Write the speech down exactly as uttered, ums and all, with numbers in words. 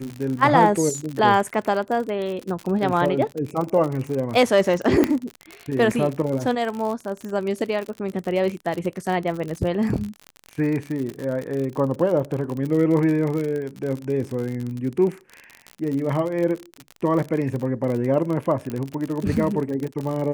del Ah, más alto del las, mundo. las cataratas de... No, ¿cómo se El, llamaban sa- ellas? el Salto Ángel se llama. Eso, eso, eso. Sí, Pero el sí, Salto del son Ángel. hermosas. Eso también sería algo que me encantaría visitar y sé que están allá en Venezuela. Sí, sí, eh, eh, cuando puedas, te recomiendo ver los videos de, de- de eso en YouTube y allí vas a ver toda la experiencia, porque para llegar no es fácil, es un poquito complicado porque hay que tomar